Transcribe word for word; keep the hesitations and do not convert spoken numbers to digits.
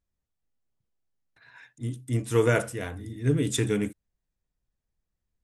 İ- introvert yani değil mi? İçe dönük.